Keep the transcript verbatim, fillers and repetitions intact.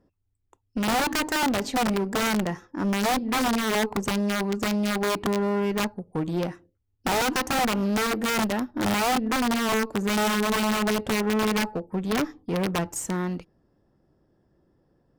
N'owakatanda ki mu Uganda amanyiddwa ennyo olw'okuzannya obuzannyo obwetooloolera ku kulya? N'owakatanda Munnayuganda amanyiddwa ennyo olw'okuzannya obuzannyo obwetooloolera ku kulya ye Robert Sande.